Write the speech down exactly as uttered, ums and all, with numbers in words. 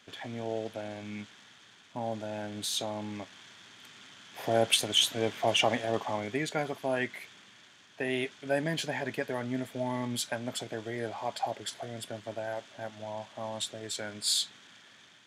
Centennial, then oh, then some preps that they're probably shopping Abercrombie. These guys look like they they mentioned they had to get their own uniforms, and it looks like they raided Hot Topics clearance bin for that at more honestly, since